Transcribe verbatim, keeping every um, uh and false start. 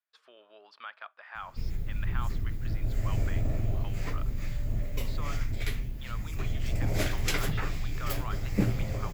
Four walls make up the house, and the house represents well-being for Kohara. So, you know, when we usually have this conversation, we go, right, let's have mental health